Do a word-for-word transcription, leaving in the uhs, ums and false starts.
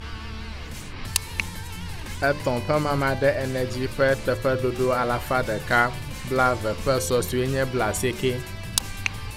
Eton ƒe mamade enedzi ƒe teƒe dodo alafa ɖeka blaeve ƒe sɔsɔe nye blaasieke.